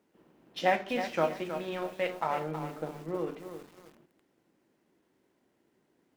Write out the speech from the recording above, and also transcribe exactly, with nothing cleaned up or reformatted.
Jack is dropping me off at Arumugam Road.